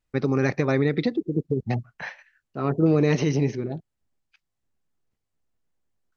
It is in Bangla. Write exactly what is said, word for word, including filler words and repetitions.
আমি তো মনে রাখতে পারবি না পিঠে, তুই শুধু খেয়ে যা। তো আমার শুধু মনে আছে এই জিনিসগুলো।